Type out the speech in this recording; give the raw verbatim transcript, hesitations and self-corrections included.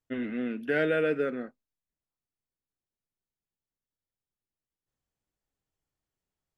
امم ده لا لا ده انا.